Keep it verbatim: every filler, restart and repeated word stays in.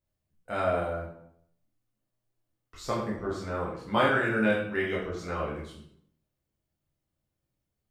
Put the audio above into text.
Uh, something personalities. Minor internet radio personality.